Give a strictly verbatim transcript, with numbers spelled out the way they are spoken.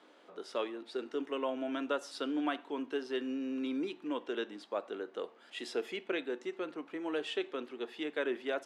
Sau se întâmplă la un moment dat să nu mai conteze nimic notele din spatele tău și să fii pregătit pentru primul eșec, pentru că fiecare viață